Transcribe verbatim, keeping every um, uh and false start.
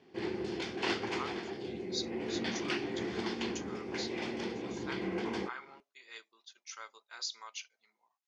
Refugees also trying to come to terms with the fact that I won't be able to travel as much anymore.